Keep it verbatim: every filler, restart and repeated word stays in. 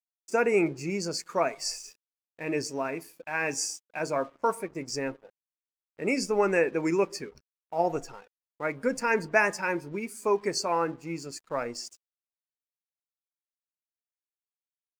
studying Jesus Christ and his life as, as our perfect example. And he's the one that, that we look to all the time, right? Good times, bad times, we focus on Jesus Christ.